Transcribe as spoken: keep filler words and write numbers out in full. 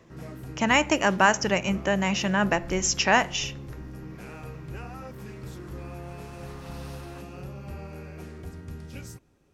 Can I take a bus to the International Baptist Church?